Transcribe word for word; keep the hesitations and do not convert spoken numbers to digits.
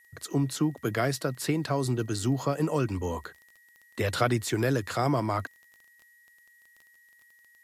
Der Umzug begeistert Zehntausende Besucher in Oldenburg. Der traditionelle Kramermarkt